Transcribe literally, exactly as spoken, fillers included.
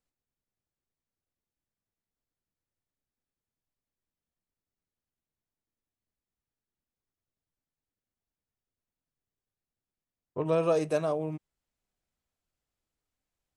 والله الرأي ده انا اول